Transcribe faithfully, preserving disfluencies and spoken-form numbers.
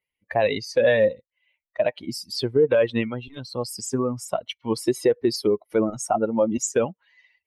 Cara, isso é. Cara, que isso, isso é verdade, né? Imagina só você se lançar, tipo, você ser a pessoa que foi lançada numa missão.